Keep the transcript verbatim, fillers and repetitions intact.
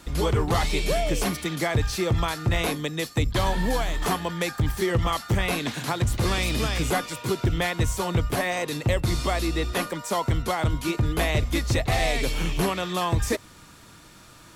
with a rocket, cause Houston gotta cheer my name. And if they don't, what? I'ma make them fear my pain. I'll explain, cause I just put the madness on the pad. And everybody that think I'm talking about, I'm getting mad. Get your ag, run along.